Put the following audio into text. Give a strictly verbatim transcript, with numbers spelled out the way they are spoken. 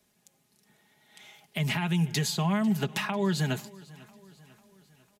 And having disarmed the powers and authorities,